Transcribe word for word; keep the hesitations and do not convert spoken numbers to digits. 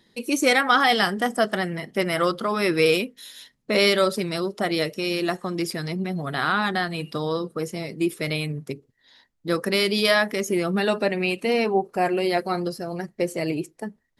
Y quisiera más adelante hasta trene- tener otro bebé, pero sí me gustaría que las condiciones mejoraran y todo fuese diferente. Yo creería que si Dios me lo permite, buscarlo ya cuando sea una especialista.